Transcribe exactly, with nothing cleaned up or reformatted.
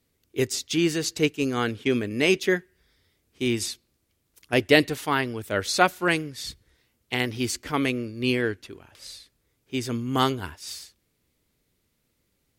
It's Jesus taking on human nature. He's identifying with our sufferings, and he's coming near to us. He's among us.